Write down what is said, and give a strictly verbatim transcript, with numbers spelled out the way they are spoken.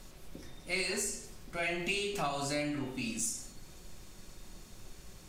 is twenty thousand rupees.